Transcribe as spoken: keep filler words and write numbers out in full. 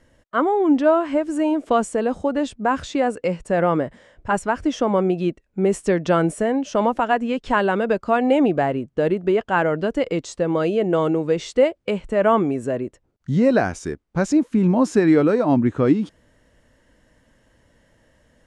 اما اونجا حفظ این فاصله خودش بخشی از احترامه. پس وقتی شما میگید میستر جانسن، شما فقط یک کلمه به کار نمیبرید، دارید به یک قرارداد اجتماعی نانوشته احترام میذارید. یه لحظه، پس این فیلم‌ها و سریال‌های آمریکایی